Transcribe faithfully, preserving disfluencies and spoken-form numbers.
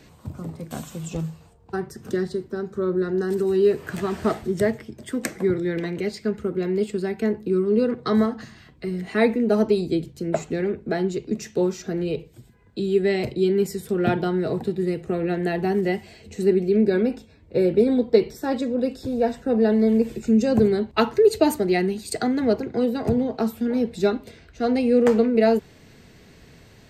Bakalım tekrar çözeceğim. Artık gerçekten problemden dolayı kafam patlayacak. Çok yoruluyorum. Yani gerçekten problemleri çözerken yoruluyorum ama e, her gün daha da iyiye gittiğini düşünüyorum. Bence üç boş hani iyi ve yeni nesil sorulardan ve orta düzey problemlerden de çözebildiğimi görmek e, beni mutlu etti. Sadece buradaki yaş problemlerindeki üçüncü adımı aklım hiç basmadı. Yani hiç anlamadım. O yüzden onu az sonra yapacağım. Şu anda yoruldum. Biraz